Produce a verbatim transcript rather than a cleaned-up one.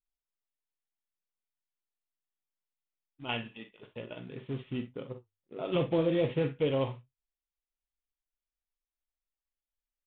Maldito sea, la necesito. Lo, lo podría hacer, pero